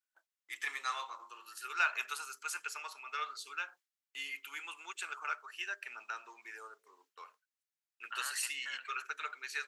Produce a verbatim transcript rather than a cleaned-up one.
y terminamos mandándolos del celular. Entonces después empezamos a mandarlos del celular y tuvimos mucha mejor acogida que mandando un video de productor. Entonces ah, sí, claro. Y con respecto a lo que me decías